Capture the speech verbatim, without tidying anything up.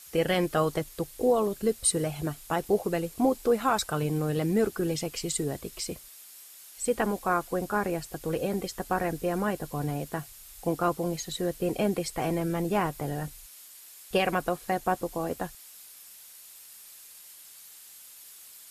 Rentoutettu kuollut lypsylehmä tai puhveli muuttui haaskalinnuille myrkylliseksi syötiksi. Sitä mukaan kuin karjasta tuli entistä parempia maitokoneita, kun kaupungissa syötiin entistä enemmän jäätelöä, kermatoffee-patukoita